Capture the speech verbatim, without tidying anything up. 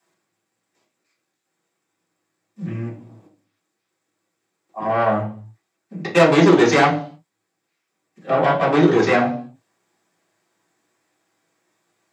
Ừm. Ờ. Thế ông ví dụ thử xem. Ông ông ông ví dụ thử xem.